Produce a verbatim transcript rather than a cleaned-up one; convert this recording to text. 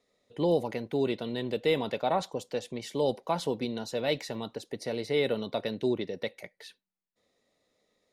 Loovagentuurid on nende teemadega raskustes, mis loob kasvupinnase väiksemate spetsialiseerunud agentuuride tekkeks.